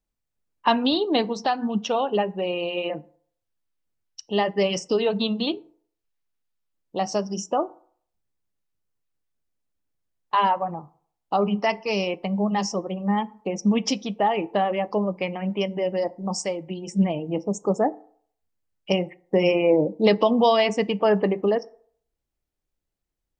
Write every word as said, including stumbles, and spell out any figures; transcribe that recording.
A mí me gustan mucho las de las de Estudio Ghibli. ¿Las has visto? Ah, bueno, ahorita que tengo una sobrina que es muy chiquita y todavía como que no entiende ver, no sé, Disney y esas cosas, este, le pongo ese tipo de películas.